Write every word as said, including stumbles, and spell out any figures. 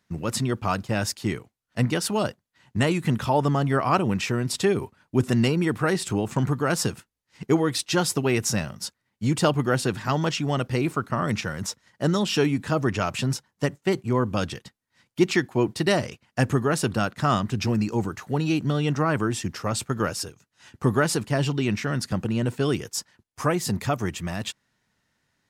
what's in your podcast queue. And guess what? Now you can call them on your auto insurance too with the Name Your Price tool from Progressive. It works just the way it sounds. You tell Progressive how much you want to pay for car insurance, and they'll show you coverage options that fit your budget. Get your quote today at Progressive dot com to join the over twenty-eight million drivers who trust Progressive. Progressive Casualty Insurance Company and Affiliates. Price and coverage match